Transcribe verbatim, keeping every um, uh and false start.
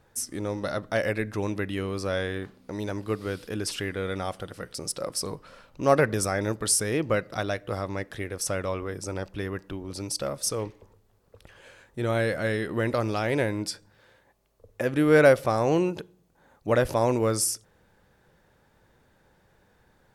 You know, I, I edit drone videos. I I mean, I'm good with Illustrator and After Effects and stuff. So I'm not a designer per se, but I like to have my creative side always, and I play with tools and stuff. So, you know, I, I went online, and everywhere I found, what I found was